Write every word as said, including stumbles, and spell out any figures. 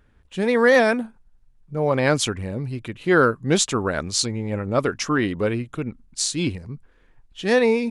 "Jenny Wren." No one answered him. He could hear Mister Wren singing in another tree, but he couldn't see him. "Jenny,